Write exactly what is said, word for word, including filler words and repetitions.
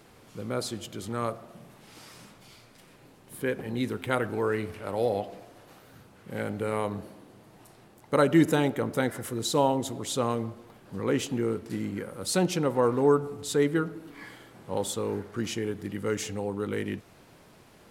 the message does not fit in either category at all. And um, but I do thank, I'm thankful for the songs that were sung in relation to the ascension of our Lord and Savior. Also appreciated the devotional related